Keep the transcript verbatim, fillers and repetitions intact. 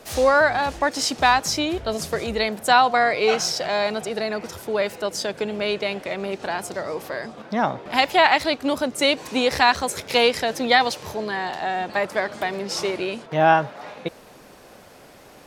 Voor uh, participatie, dat het voor iedereen betaalbaar is uh, en dat iedereen ook het gevoel heeft dat ze kunnen meedenken en meepraten daarover. Ja. Heb jij eigenlijk nog een tip die je graag had gekregen toen jij was begonnen uh, bij het werken bij het ministerie? Ja.